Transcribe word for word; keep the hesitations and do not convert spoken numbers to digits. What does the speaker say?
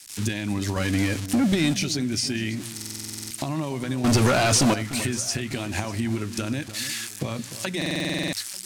Dan was writing it. It would be interesting to see. I don't know if anyone's ever asked him like his take on how he would have done it, but again,